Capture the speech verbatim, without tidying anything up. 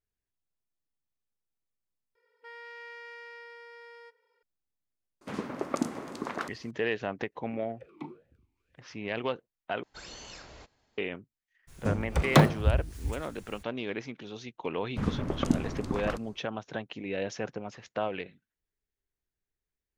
Es interesante cómo si algo, algo eh, realmente ayudar, bueno, de pronto a niveles incluso psicológicos, emocionales, te puede dar mucha más tranquilidad y hacerte más estable.